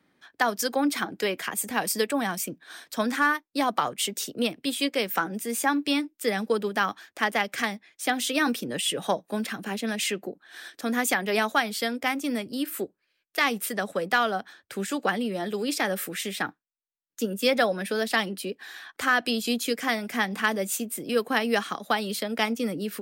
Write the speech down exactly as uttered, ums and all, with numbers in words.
导致工厂对卡斯泰尔斯的重要性，从他要保持体面，必须给房子镶边，自然过渡到他在看相识样品的时候，工厂发生了事故，从他想着要换身干净的衣服，再一次的回到了图书管理员卢伊莎的服饰上。紧接着我们说的上一句，他必须去看看他的妻子，越快越好，换一身干净的衣服。